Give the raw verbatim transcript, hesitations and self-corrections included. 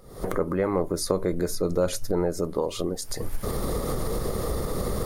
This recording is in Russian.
Проблема высокой государственной задолженности.